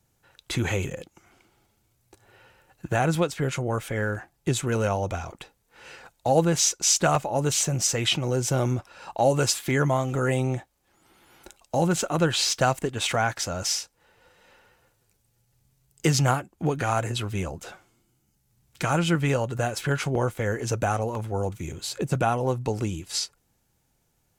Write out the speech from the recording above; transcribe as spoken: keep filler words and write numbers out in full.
to hate it. That is what spiritual warfare is really all about. All this stuff, all this sensationalism, all this fear-mongering, all this other stuff that distracts us is not what God has revealed. God has revealed that spiritual warfare is a battle of worldviews. It's a battle of beliefs.